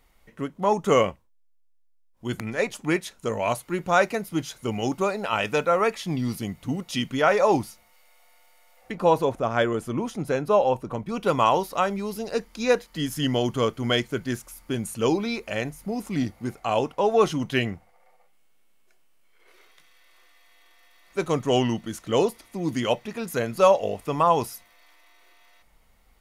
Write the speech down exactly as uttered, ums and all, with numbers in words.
electric motor. With an H-bridge, the Raspberry Pi can switch the motor in either direction using two G P I Os. Because of the high resolution sensor of the computer mouse, I'm using a geared D C motor to make the disc spin slowly and smoothly without overshooting. The control loop is closed through the optical sensor of the mouse.